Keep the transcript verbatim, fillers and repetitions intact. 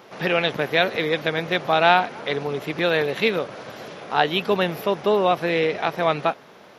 pero en especial, evidentemente, para el municipio de El Ejido. Allí comenzó todo hace, hace